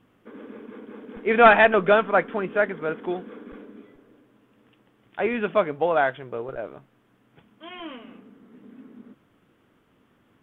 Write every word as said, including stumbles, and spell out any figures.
Even though I had no gun for like twenty seconds, but it's cool. I use a fucking bolt action, but whatever.